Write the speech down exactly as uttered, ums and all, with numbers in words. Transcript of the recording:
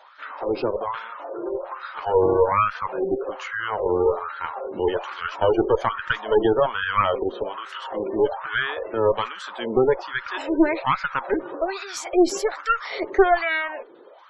Dans le jardin, sur euh, un jardin de culture, euh, bon il y a tout ça. Alors, je ne vais pas faire le détail du magasin, mais voilà, grosso modo tout ce qu'on pouvait trouver. Euh, bah, nous c'était une bonne activité. Ouais. Ah, ça t'a plu? Oui, et surtout quand... Euh...